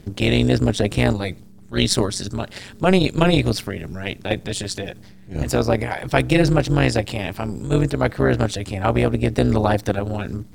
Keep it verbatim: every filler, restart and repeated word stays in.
getting as much as I can, like resources, money, money, money equals freedom, right? Like that's just it. Yeah. And so I was like, if I get as much money as I can, if I'm moving through my career as much as I can, I'll be able to give them the life that I want and